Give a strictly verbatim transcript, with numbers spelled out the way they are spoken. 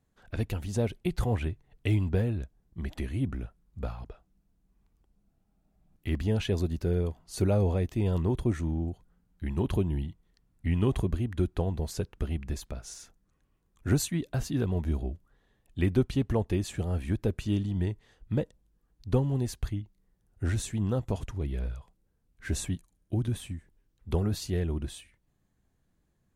avec un visage étranger et une belle, mais terrible, barbe. Eh bien, chers auditeurs, cela aura été un autre jour, une autre nuit, une autre bribe de temps dans cette bribe d'espace. Je suis assis à mon bureau, les deux pieds plantés sur un vieux tapis élimé, mais, dans mon esprit, je suis n'importe où ailleurs. Je suis au-dessus, dans le ciel au-dessus.